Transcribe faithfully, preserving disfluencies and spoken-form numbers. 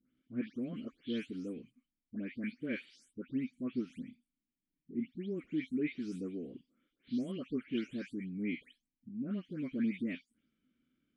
I've gone upstairs alone, and I can press the thing puzzles me. In two or three places in the wall, small apertures had been made, none of them of any depth.